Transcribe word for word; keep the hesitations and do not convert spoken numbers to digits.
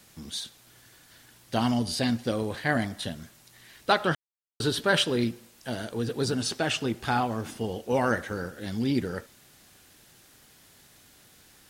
Donald Zentho Harrington. Doctor was especially uh, was was an especially powerful orator and leader.